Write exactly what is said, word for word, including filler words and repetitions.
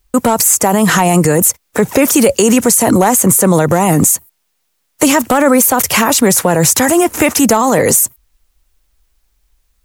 Depop's stunning high-end goods for fifty to eighty percent less than similar brands. They have buttery soft cashmere sweaters starting at fifty dollars.